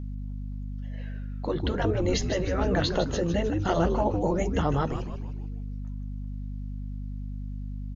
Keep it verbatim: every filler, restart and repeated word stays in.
Kultura Ministerioan gastatzen den halako hogeita hamabi.